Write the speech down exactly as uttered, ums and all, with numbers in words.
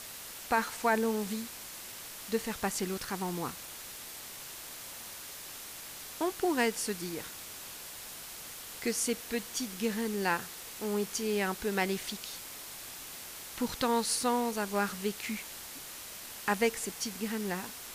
parfois l'envie de faire passer l'autre avant moi. On pourrait se dire que ces petites graines-là ont été un peu maléfiques. Pourtant, sans avoir vécu avec ces petites graines-là,